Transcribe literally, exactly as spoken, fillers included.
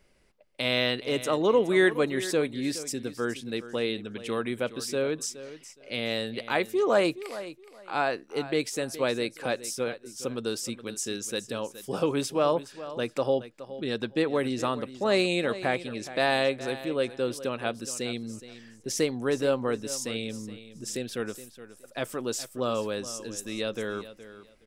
And it's a little weird when you're so used to the version they play in the majority of episodes. And I feel like uh, it makes sense why they cut so, some of those sequences that don't flow as well. Like the whole, you know, the bit where he's on the plane or packing his bags. I feel like those don't have the same the same rhythm or the same the same sort of effortless flow as as the other